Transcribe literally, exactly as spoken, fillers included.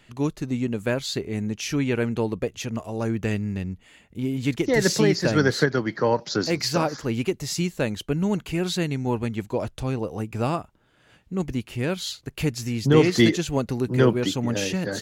go to the university and they'd show you around all the bits you're not allowed in, and you, you'd get yeah, to see Yeah, the places things. Where the food will be corpses. Exactly, you get to see things, but no one cares anymore when you've got a toilet like that. Nobody cares. The kids these nobody, days, they just want to look nobody, at where someone yeah, shits.